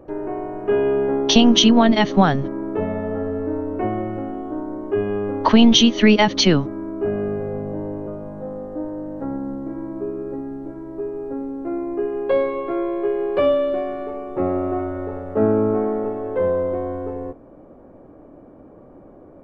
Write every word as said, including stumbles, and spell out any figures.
King G one F one. Queen G three F two.